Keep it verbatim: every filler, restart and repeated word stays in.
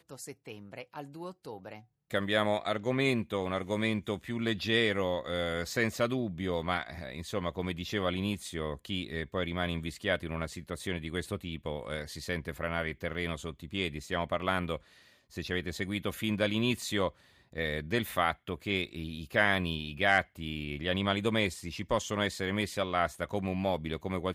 settembre al due ottobre. Cambiamo argomento, un argomento più leggero, eh, senza dubbio, ma eh, insomma, come dicevo all'inizio, chi eh, poi rimane invischiato in una situazione di questo tipo eh, si sente franare il terreno sotto i piedi. Stiamo parlando, se ci avete seguito fin dall'inizio, eh, del fatto che i cani, i gatti, gli animali domestici possono essere messi all'asta come un mobile, come qualsiasi